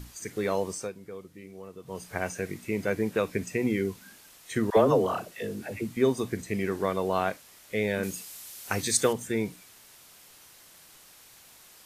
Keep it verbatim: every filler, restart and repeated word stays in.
basically all of a sudden go to being one of the most pass-heavy teams. I think they'll continue to run a lot, and I think Fields will continue to run a lot, and I just don't think